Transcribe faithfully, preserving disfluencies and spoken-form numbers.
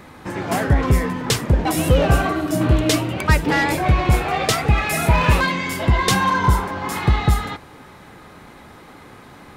Too hard right here. My turn.